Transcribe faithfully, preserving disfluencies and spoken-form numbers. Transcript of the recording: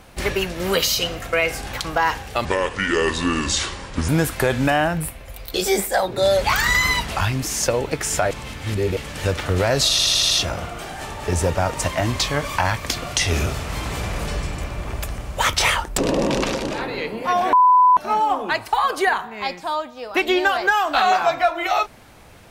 To be wishing for us to come back. I'm happy as is. Isn't this good, Nads? This is so good. Ah! I'm so excited. The Perez show is about to enter Act Two. Watch out. Oh, oh I told you. I told you. Did I you not it. know? No. Oh my God, we all.